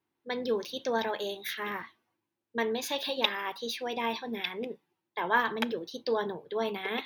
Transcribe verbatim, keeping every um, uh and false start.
มันอยู่ที่ตัวเราเองค่ะ มันไม่ใช่แค่ยาที่ช่วยได้เท่านั้น แต่ว่ามันอยู่ที่ตัวหนูด้วยนะ